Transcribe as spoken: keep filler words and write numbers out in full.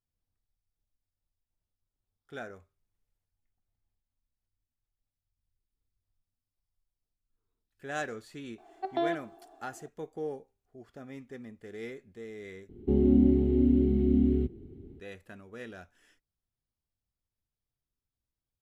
Claro. Claro, sí. Y bueno, hace poco justamente me enteré de, de esta novela.